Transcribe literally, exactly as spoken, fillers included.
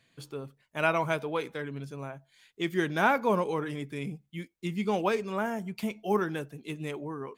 stuff, and I don't have to wait thirty minutes in line. If you're not going to order anything, you if you're going to wait in line, you can't order nothing in that world.